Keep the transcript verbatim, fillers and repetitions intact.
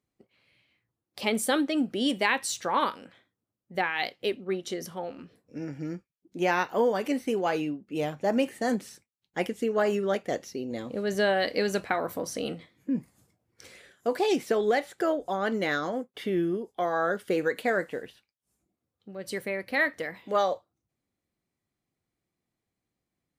can something be that strong that it reaches home? Mm-hmm. Yeah. Oh, I can see why you, yeah, that makes sense. I can see why you like that scene now. It was a, it was a powerful scene. Hmm. Okay, so let's go on now to our favorite characters. What's your favorite character? Well,